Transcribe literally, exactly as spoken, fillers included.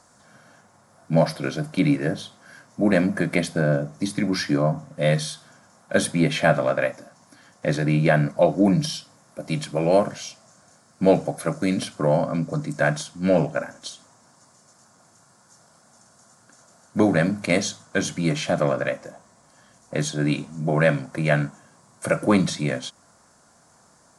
mostres adquirides, veurem que aquesta distribució és esbiaixada a la dreta. És a dir, hi ha alguns petits valors, molt poc freqüents, però amb quantitats molt grans. Veurem que és esbiaixada a la dreta. És a dir, veurem que hi ha freqüències